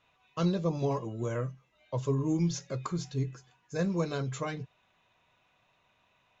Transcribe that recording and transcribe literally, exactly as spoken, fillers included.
I'm never more aware of a room's acoustics than when I'm trying